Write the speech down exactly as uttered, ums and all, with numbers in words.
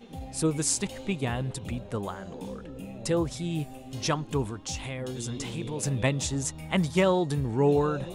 So the stick began to beat the landlord, till he jumped over chairs and tables and benches and yelled and roared.